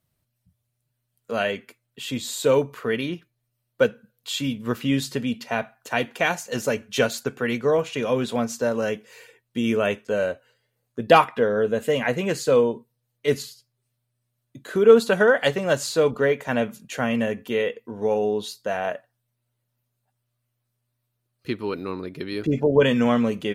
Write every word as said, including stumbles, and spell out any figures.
like she's so pretty, but she refused to be tap typecast as like just the pretty girl. She always wants to like be like the the doctor or the thing. I think it's so it's kudos to her. I think that's so great, kind of trying to get roles that people wouldn't normally give you. People wouldn't normally give